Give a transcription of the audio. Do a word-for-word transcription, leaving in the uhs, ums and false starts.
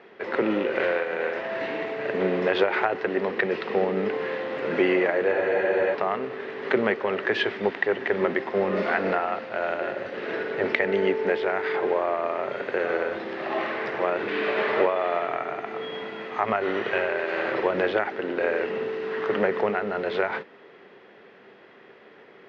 كل النجاحات اللي ممكن تكون بعلاج، كل ما يكون الكشف مبكر كل ما بيكون عندنا إمكانية نجاح و وعمل ونجاح، كل ما يكون عندنا نجاح